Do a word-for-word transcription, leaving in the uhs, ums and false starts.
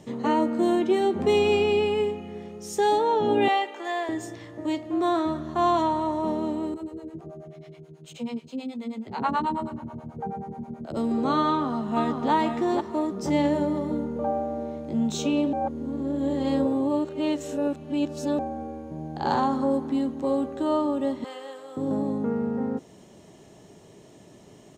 How could you be so reckless with my heart? Checking it out of my heart like a hotel, and she and walk it for me. I hope you both go to hell.